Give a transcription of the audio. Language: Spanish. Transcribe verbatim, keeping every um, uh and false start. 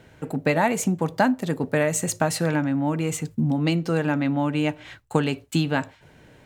Recuperar es importante, recuperar ese espacio de la memoria, ese momento de la memoria colectiva.